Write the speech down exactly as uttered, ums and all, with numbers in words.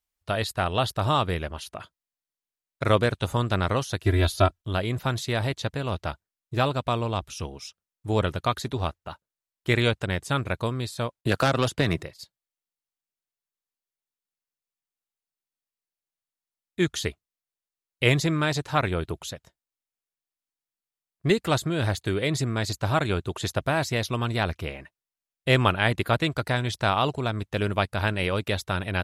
tai estää lasta haaveilemasta. Roberto Fontana Rossa-kirjassa La infancia hecha pelota, jalkapallolapsuus, vuodelta kaksituhatta, kirjoittaneet Sandra Commisso ja Carlos Benitez. yksi. Ensimmäiset harjoitukset. Niklas myöhästyy ensimmäisistä harjoituksista pääsiäisloman jälkeen. Emman äiti Katinka käynnistää alkulämmittelyn, vaikka hän ei oikeastaan enää